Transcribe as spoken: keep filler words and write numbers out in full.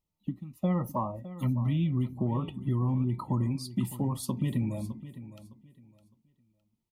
You can verify and re-record your own recordings before submitting them.